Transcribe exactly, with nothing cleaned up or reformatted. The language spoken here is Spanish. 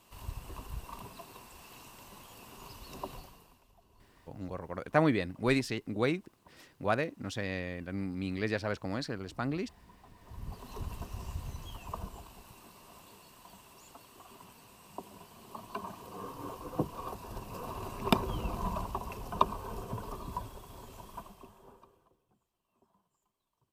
Un gorro corto. Está muy bien. Wade, Wade, Wade, no sé, mi inglés ya sabes cómo es, el Spanglish.